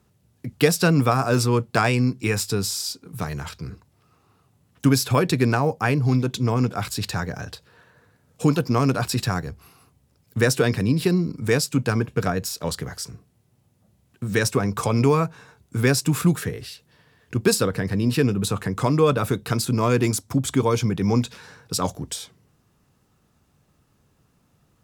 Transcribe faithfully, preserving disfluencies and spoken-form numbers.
Gestern war also dein erstes Weihnachten. Du bist heute genau hundertneunundachtzig Tage alt. hundertneunundachtzig Tage. Wärst du ein Kaninchen, wärst du damit bereits ausgewachsen. Wärst du ein Kondor, wärst du flugfähig. Du bist aber kein Kaninchen und du bist auch kein Kondor, dafür kannst du neuerdings Pupsgeräusche mit dem Mund, das ist auch gut.